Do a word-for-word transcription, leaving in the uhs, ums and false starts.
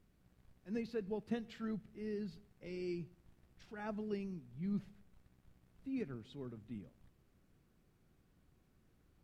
And they said, well, Tent Troop is a traveling youth theater sort of deal.